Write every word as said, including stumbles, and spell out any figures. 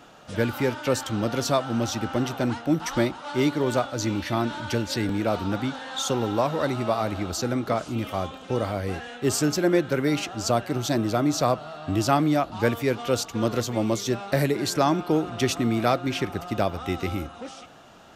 Welfare trust मदरसा व मस्जिद पंजतन पुंछ में एक रोज़ा अज़ीमुशान जलसे मीलादुन्नबी सल्लल्लाहु अलैहि व आलिहि वसल्लम का इनेकाद हो रहा है। इस सिलसिले में दरवेश जाकिर हुसैन निज़ामी साहब निज़ामिया वेलफेयर ट्रस्ट मदरसा व मस्जिद अहले इस्लाम को जश्न मीलाद में शिरकत की दावत देते हैं।